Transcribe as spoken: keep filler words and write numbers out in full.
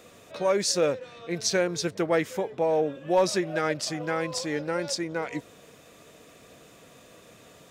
Closer in terms of the way football was in nineteen ninety and nineteen ninety.